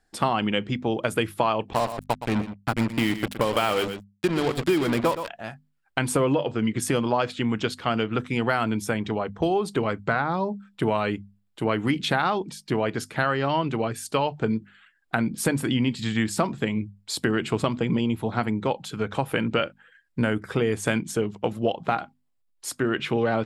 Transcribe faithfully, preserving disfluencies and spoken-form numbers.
time. You know, people, as they filed past the coffin, having queued for twelve hours, didn't know what to do when they got there. And so a lot of them, you can see on the live stream, were just kind of looking around and saying, do I pause? Do I bow? Do I do I reach out? Do I just carry on? Do I stop? And and sense that you needed to do something spiritual, something meaningful, having got to the coffin, but no clear sense of of what that spirituality